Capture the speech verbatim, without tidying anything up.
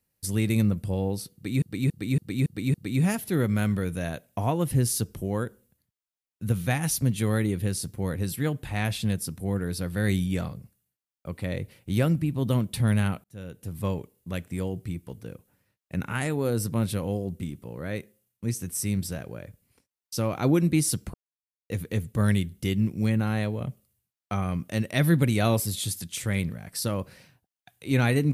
leading in the polls, but you, but you, but you, but you, but you, but you have to remember that all of his support, the vast majority of his support, his real passionate supporters are very young. Okay, young people don't turn out to to vote like the old people do, and Iowa is a bunch of old people, right? At least it seems that way. So I wouldn't be surprised if if Bernie didn't win Iowa, um, and everybody else is just a train wreck. So, you know, I didn't